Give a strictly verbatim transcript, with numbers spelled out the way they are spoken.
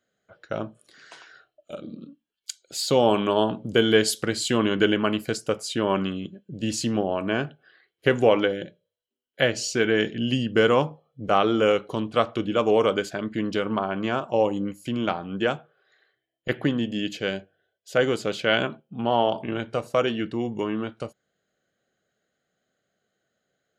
sono delle espressioni o delle manifestazioni di Simone che vuole essere libero dal contratto di lavoro, ad esempio in Germania o in Finlandia, e quindi dice: sai cosa c'è? Mo mi metto a fare YouTube, mi metto a